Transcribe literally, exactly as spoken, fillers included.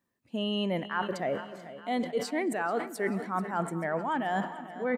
pain, and appetite. And it turns out certain compounds in marijuana work